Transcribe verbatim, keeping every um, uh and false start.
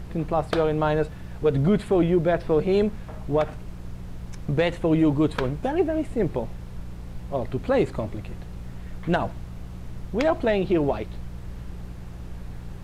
in plus, you are in minus. What good for you, bad for him. What bad for you, good for him. Very, very simple. Well, to play is complicated. Now, we are playing here white.